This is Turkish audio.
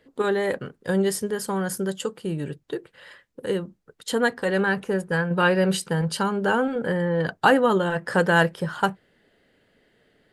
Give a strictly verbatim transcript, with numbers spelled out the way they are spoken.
Böyle öncesinde sonrasında çok iyi yürüttük. E, Çanakkale merkezden, Bayramiş'ten, Çan'dan e, Ayvalık'a kadar ki hat